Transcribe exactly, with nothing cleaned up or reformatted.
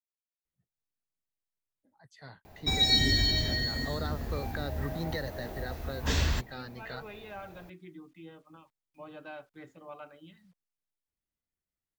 अच्छा ठीक है, चलिए अच्छा लगा। और आपका रूटीन क्या रहता है फिर आपका जाने का आने भाई का? वही है, आठ घंटे की ड्यूटी है अपना। बहुत ज्यादा प्रेशर वाला नहीं है।